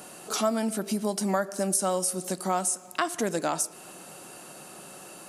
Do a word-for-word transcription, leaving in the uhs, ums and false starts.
common for people to mark themselves with the cross after the gospel.